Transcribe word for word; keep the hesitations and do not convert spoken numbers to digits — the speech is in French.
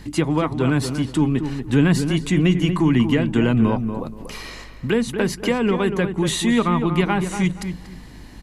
Tiroir de l'Institut, de l'Institut médico-légal de la mort, quoi. Blaise Pascal aurait à coup sûr un regard affûté